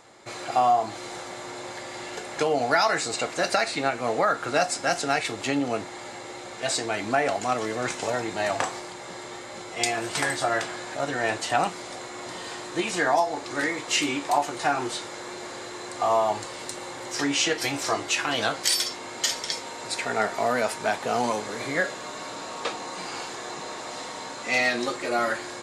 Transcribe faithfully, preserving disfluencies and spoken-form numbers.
um, go on routers and stuff, that's actually not going to work, because that's that's an actual genuine S M A male, not a reverse polarity male. And here's our other antenna. These are all very cheap, oftentimes um, free shipping from China. Let's turn our R F back on over here and look at our